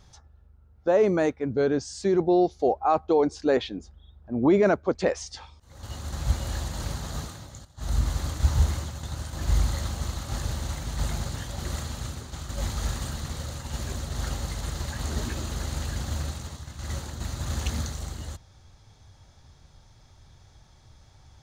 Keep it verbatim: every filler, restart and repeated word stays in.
they make inverters suitable for outdoor installations, and we're going to put test.